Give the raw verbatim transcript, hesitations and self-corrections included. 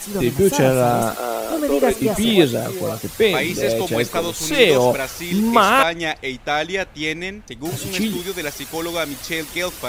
del più c'è la uh, Torre di Pisa, quella che pende, países como Estados Unidos, Brasil, ma... España e Italia tienen, según un estudio de la psicóloga Michelle Gelfand,